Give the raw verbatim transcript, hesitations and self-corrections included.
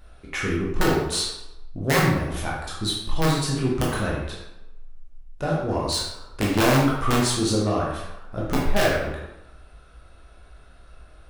Victory reports one, in fact, was positively proclaimed. That was, the young prince was alive and preparing